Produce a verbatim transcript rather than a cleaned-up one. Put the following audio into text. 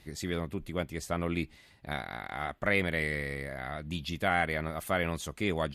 si vedono tutti quanti che stanno lì a, a premere, a digitare, a, a fare non so che o a